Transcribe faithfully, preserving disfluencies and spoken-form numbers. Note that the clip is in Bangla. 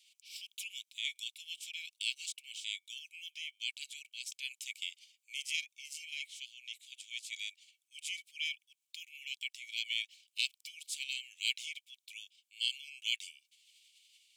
সূত্রমতে গত বছরের আগস্ট মাসে গৌরনদী বাটাজোর বাসস্ট্যান্ড থেকে নিজের ইজি বাইক সহ নিখোঁজ হয়েছিলেন উজিরপুরের উত্তর মোড়াকাঠি গ্রামের আব্দুর সালাম রাঢ়ীর পুত্র মামুন রাঢ়ী।